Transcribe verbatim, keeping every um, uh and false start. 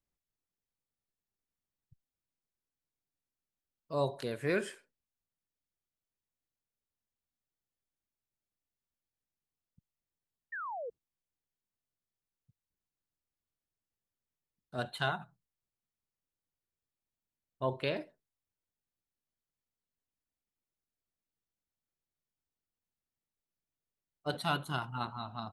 Okay फिर। अच्छा। Okay. अच्छा अच्छा, हाँ हाँ हाँ।